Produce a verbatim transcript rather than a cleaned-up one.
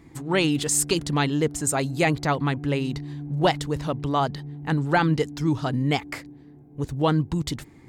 Rage escaped my lips as I yanked out my blade, wet with her blood, and rammed it through her neck. With one booted